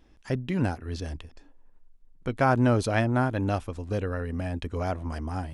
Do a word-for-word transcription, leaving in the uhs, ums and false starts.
I do not resent it. But God knows I am not enough of a literary man to go out of my mind.